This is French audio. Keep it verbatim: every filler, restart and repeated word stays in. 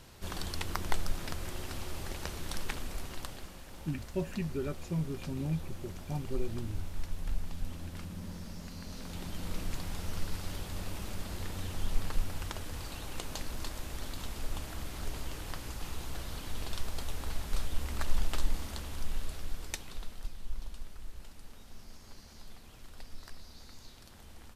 Il profite de l'absence de son oncle pour prendre la ville.